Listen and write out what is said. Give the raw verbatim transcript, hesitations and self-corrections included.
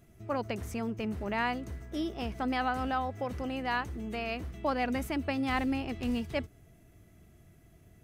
protección temporal, y esto me ha dado la oportunidad de poder desempeñarme en este